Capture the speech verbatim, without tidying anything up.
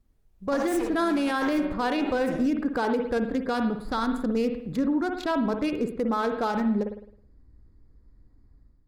budget सुनाने आले थारे पर दीर्घकालिक तंत्रिका नुकसान समेत जरूरत शा मते इस्तेमाल कारण